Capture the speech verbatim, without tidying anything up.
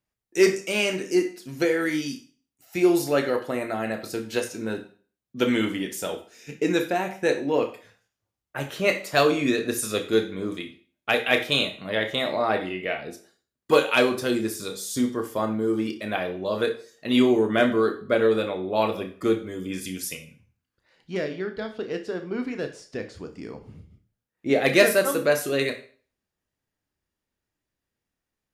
It and it very feels like our Plan nine episode just in the the movie itself. In the fact that, look, I can't tell you that this is a good movie. I, I can't. Like, I can't lie to you guys. But I will tell you this is a super fun movie, and I love it. And you will remember it better than a lot of the good movies you've seen. Yeah, you're definitely... It's a movie that sticks with you. Yeah, I guess that's the best way...